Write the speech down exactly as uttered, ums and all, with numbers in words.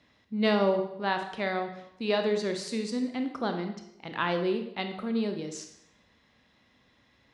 No, laughed Carol. The others are Susan and Clement and Eily and Cornelius.